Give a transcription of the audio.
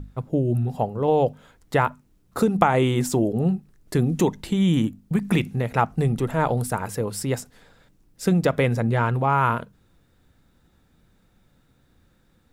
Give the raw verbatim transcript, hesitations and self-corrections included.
อุณหภูมิของโลกจะขึ้นไปสูงถึงจุดที่วิกฤตนะครับ หนึ่งจุดห้า องศาเซลเซียสซึ่งจะเป็นสัญญาณว่า